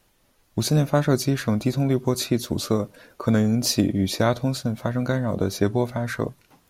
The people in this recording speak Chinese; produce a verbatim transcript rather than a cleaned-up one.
无线电发射机使用低通滤波器阻塞，可能引起与其他通信发生干扰的谐波发射。